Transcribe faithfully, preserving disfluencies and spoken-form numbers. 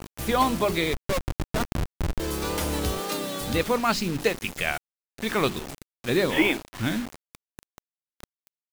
Porque de forma sintética. Explícalo tú. ¿Le Diego? Sí. ¿Eh?